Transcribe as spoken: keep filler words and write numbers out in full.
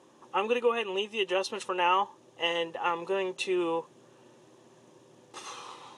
I'm going to go ahead and leave the adjustments for now, and I'm going to